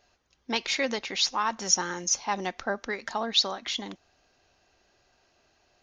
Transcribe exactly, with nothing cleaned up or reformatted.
Make sure that your slide designs have an appropriate color selection.